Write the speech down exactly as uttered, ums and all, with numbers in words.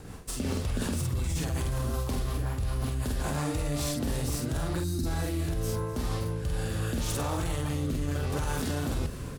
А вечность нам говорит, что времени правда